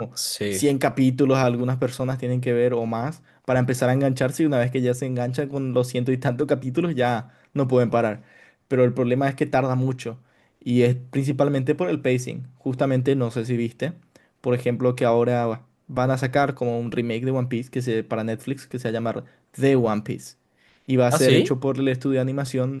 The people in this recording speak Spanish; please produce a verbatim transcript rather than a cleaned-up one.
Sí, cien capítulos, algunas personas tienen que ver o más para empezar a engancharse y una vez que ya se enganchan con los ciento y tantos capítulos ya no pueden parar. Pero el problema es que tarda mucho y es principalmente por el pacing. Justamente no sé si viste, por ejemplo, que ahora va- van a sacar como un remake de One Piece que se, para Netflix que se va a llamar The One Piece y va a ah, ser sí. hecho por el estudio de animación